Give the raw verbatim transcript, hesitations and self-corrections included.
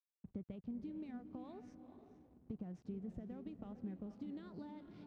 that they can do miracles, because Jesus said there will be false miracles. Do not let